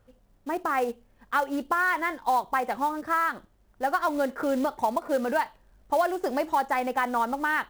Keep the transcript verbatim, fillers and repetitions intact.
ไม่ไปเอาอีป้านั่นออกไปจากห้องข้างๆแล้วก็เอาเงินคืนของเมื่อคืนมาด้วยเพราะว่ารู้สึกไม่พอใจในการนอนมาก